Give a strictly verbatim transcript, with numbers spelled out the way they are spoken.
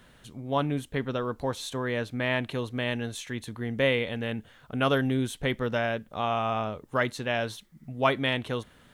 One newspaper that reports the story as man kills man in the streets of Green Bay, and then another newspaper that uh, writes it as white man kills